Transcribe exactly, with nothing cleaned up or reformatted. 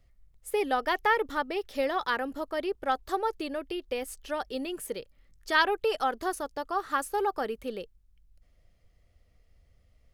ସେ ଲଗାତାର ଭାବେ ଖେଳ ଆରମ୍ଭ କରି ପ୍ରଥମ ତିନୋଟି ଟେଷ୍ଟର ଇନିଂସରେ ଚାରୋଟି ଅର୍ଦ୍ଧଶତକ ହାସଲ କରିଥିଲେ ।